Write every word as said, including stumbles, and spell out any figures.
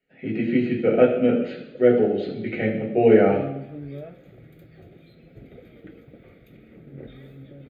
He defeated the Udmurt rebels and became a boyar.